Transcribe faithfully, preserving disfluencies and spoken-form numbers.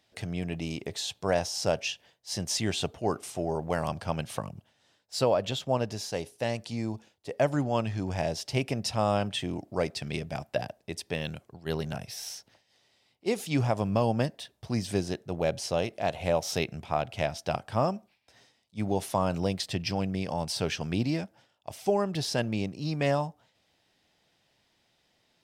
community express such sincere support for where I'm coming from. So I just wanted to say thank you to everyone who has taken time to write to me about that. It's been really nice. If you have a moment, please visit the website at hail satan podcast dot com. You will find links to join me on social media, a forum to send me an email,